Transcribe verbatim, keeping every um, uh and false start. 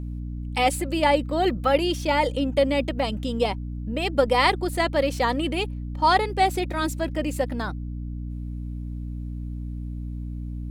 S B I कोल बड़ी शैल internet banking ऐ। में बगैर कुसै परेशानी दे फौरन पैसे ट्रांसफर करी सकनां।